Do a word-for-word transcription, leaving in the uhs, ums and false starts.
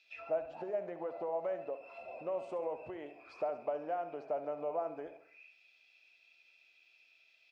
L'Occidente in questo momento non solo qui sta sbagliando e sta andando avanti